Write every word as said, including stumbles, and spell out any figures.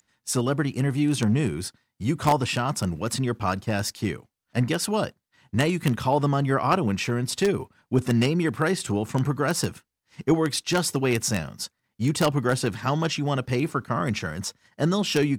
Celebrity interviews or news, you call the shots on what's in your podcast queue. And guess what? Now you can call them on your auto insurance too with the Name Your Price tool from Progressive. It works just the way it sounds. You tell Progressive how much you want to pay for car insurance, and they'll show you